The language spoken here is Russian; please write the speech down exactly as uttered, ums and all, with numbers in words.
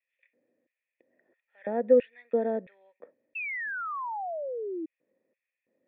радужный городок.